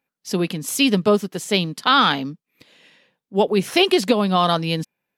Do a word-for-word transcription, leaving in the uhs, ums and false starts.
so we can see them both at the same time, what we think is going on on the inside